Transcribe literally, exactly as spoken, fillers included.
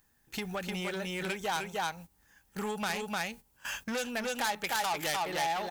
พิมพ์วันนี้หรือยังรู้ไหมรู้ไหมเรื่องนั้นกลายเป็นข่าวใหญ่ไปแล้ว